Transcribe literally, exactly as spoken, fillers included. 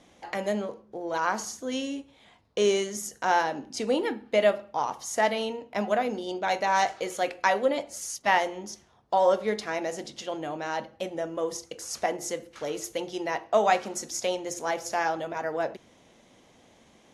And then lastly is um, doing a bit of offsetting. And what I mean by that is, like, I wouldn't spend all of your time as a digital nomad in the most expensive place thinking that, oh, I can sustain this lifestyle no matter what.